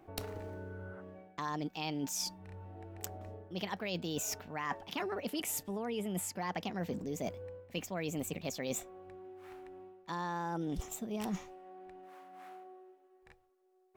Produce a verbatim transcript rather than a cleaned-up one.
Um, and, and we can upgrade the scrap. I can't remember if we explore using the scrap. I can't remember if we lose it. If we explore using the secret histories. Um, so yeah.